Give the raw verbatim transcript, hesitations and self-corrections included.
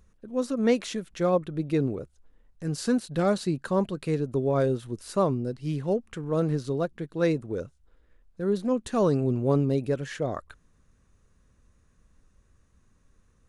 It was a makeshift job to begin with, and since Darcy complicated the wires with some that he hoped to run his electric lathe with, there is no telling when one may get a shock.